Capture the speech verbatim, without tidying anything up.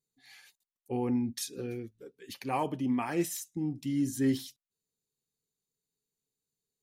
Und äh, ich glaube, die meisten, die sich